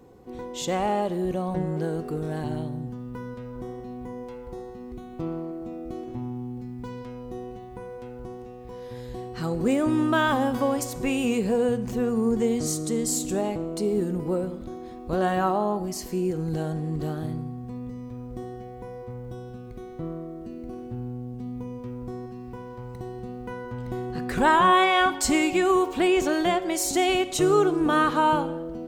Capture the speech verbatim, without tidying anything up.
shattered on the ground. How will my voice be heard through this distracted world? Well, I always feel undone. I cry out to you, please let me stay true to my heart.